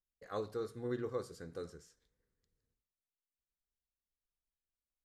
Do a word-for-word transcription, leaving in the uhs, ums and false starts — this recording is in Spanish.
Autos muy lujosos, entonces.